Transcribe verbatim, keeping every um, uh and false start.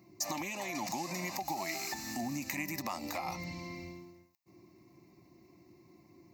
Namero in ugodnimi pogoji. UniCredit banka.